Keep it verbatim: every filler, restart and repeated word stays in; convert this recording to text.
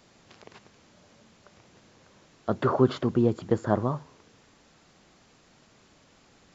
А ты хочешь, чтобы я тебя сорвал?